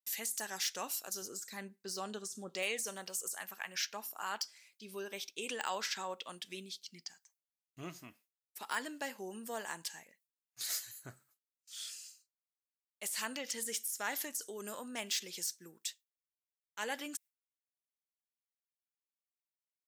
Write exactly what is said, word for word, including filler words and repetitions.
festerer Stoff, also es ist kein besonderes Modell, sondern das ist einfach eine Stoffart, die wohl recht edel ausschaut und wenig knittert. Mhm. Vor allem bei hohem Wollanteil. Es handelte sich zweifelsohne um menschliches Blut. Allerdings